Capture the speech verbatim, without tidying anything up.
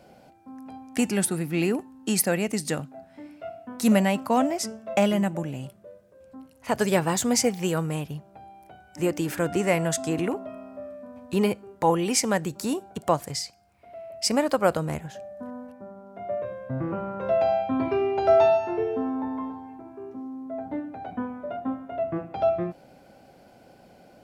Τίτλος του βιβλίου «Η ιστορία της Τζο». Κείμενα εικόνες Έλενα Μπουλέη. Θα το διαβάσουμε σε δύο μέρη, διότι η φροντίδα ενός σκύλου είναι πολύ σημαντική υπόθεση. Σήμερα το πρώτο μέρος.